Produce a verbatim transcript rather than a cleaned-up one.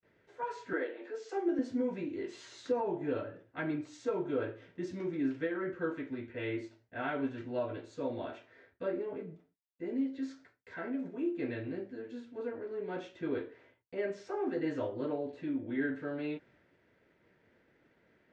frustrating because some of this movie is so good. I mean, so good. This movie is very perfectly paced, and I was just loving it so much. But, you know, it, then it just kind of weakened, and it, there just wasn't really much to it. And some of it is a little too weird for me.